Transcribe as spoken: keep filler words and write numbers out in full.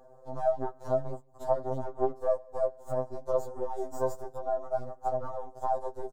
And now you're kind of targeting a group that, that frankly doesn't really exist at the moment. I'm kind of imply that